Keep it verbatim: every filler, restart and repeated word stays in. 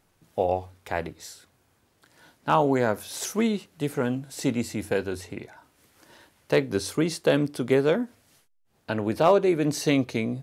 or caddies. Now we have three different C D C feathers here. Take the three stems together and without even thinking,